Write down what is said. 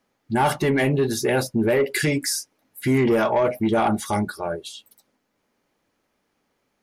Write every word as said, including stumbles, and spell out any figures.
Nach dem Ende des Ersten Weltkriegs fiel der Ort wieder an Frankreich.